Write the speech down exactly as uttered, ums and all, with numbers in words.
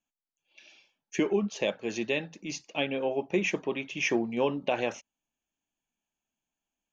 Für uns, Herr Präsident, ist eine europäische politische Union daher